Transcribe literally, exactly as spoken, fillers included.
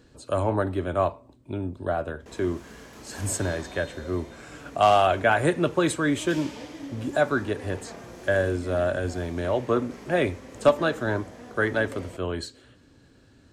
It's a home run given up, rather, to Cincinnati's catcher, who uh, got hit in the place where he shouldn't ever get hit as uh, as a male. But hey, tough night for him. Great night for the Phillies.